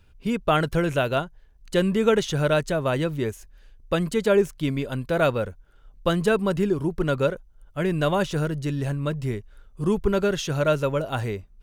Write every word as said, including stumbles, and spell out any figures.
ही पाणथळ जागा चंदीगड शहराच्या वायव्येस पंचेचाळीस किमी अंतरावर, पंजाबमधील रूपनगर आणि नवांशहर जिल्ह्यांमध्ये रूपनगर शहराजवळ आहे.